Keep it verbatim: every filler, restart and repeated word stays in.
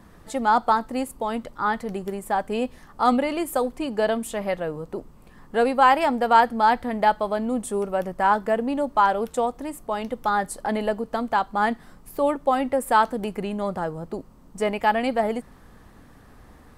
જેમાં પાંત્રીસ પોઈન્ટ આઠ ડિગ્રી સાથે અમરેલી સૌથી ગરમ શહેર રહ્યું હતું। રવિવારે અમદાવાદમાં ઠંડા પવનનું જોર વધતા ગરમીનો પારો ચોત્રીસ પોઈન્ટ પાંચ અને લઘુત્તમ તાપમાન સોળ પોઈન્ટ સાત ડિગ્રી નોંધાયું હતું, જેને કારણે વહેલી